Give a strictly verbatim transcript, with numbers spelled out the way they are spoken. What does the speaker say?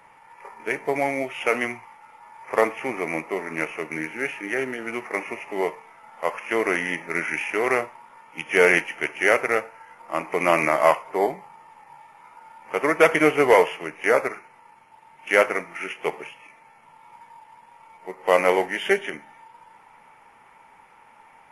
Да и, по-моему, самим французам он тоже не особенно известен. Я имею в виду французского актера и режиссера, и теоретика театра Антонана Арто, который так и называл свой театр театром жестокости. Вот по аналогии с этим